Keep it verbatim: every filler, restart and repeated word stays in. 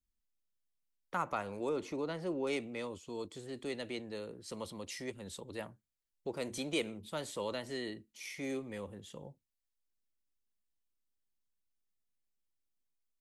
大阪我有去过，但是我也没有说就是对那边的什么什么区很熟这样。我可能景点算熟，但是区没有很熟。